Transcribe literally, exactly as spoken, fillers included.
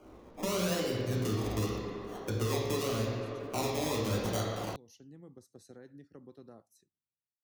Оголошеннями безпосередніх роботодавців